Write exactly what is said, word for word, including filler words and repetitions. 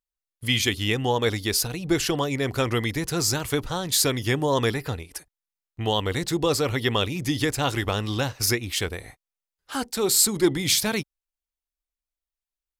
ویژگی معامله سریع به شما این امکان رو میده تا ظرف پنج ثانیه معامله کنید. معامله تو بازارهای مالی دیگه تقریباً لحظه‌ای شده. حتی سود بیشتری